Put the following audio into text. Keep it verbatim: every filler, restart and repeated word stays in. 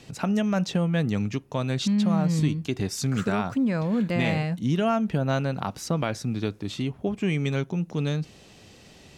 삼 년만 채우면 영주권을 신청할 음. 수 있게 됐습니다. 그렇군요. 네. 네, 이러한 변화는 앞서 말씀드렸듯이 호주 이민을 꿈꾸는